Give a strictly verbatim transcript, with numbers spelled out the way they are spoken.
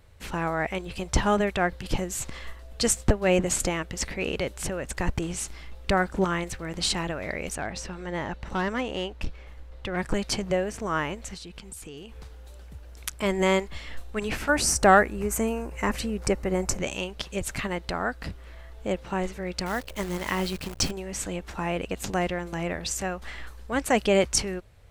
flower, and you can tell they're dark because just the way the stamp is created. So it's got these dark lines where the shadow areas are. So I'm going to apply my ink directly to those lines, as you can see. And then when you first start using, after you dip it into the ink, it's kind of dark. It applies very dark, and then as you continuously apply it, it gets lighter and lighter. So once I get it to